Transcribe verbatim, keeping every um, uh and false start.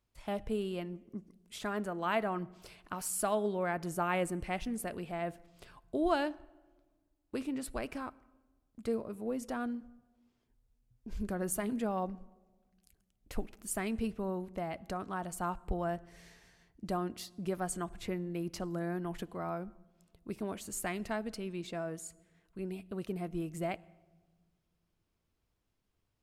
happy and shines a light on our soul or our desires and passions that we have. Or we can just wake up, do what we've always done, go to the same job, talk to the same people that don't light us up or don't give us an opportunity to learn or to grow. We can watch the same type of T V shows. We can, we can have the exact